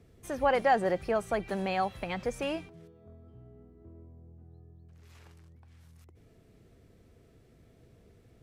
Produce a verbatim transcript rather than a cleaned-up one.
This is what it does. It appeals to like the male fantasy.